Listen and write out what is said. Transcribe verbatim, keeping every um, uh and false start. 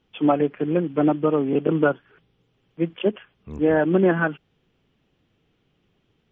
ሶማሌ ክልል በነበረው የድንበር ግጭት የምን ያህል